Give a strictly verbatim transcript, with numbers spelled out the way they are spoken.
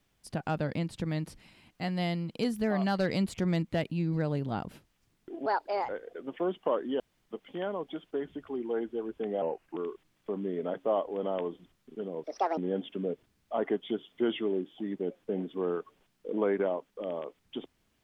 to other instruments? And then is there uh, another instrument that you really love? Well, uh, the first part, yeah, the piano just basically lays everything out for, for me. And I thought when I was, you know, discovering the instrument, I could just visually see that things were laid out uh, just